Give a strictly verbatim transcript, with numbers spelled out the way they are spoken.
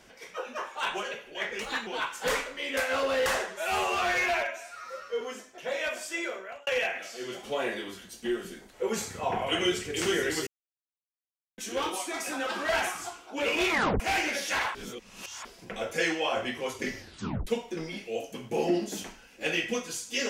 What? What they do? Take me to L A X. L A X. It was K F C or L A X. It was planned. It was conspiracy. It was. Oh, it was conspiracy. It was, it was drumsticks in the breasts with a little tiger shot. I'll tell you why. Because they took the meat off the bones and they put the skin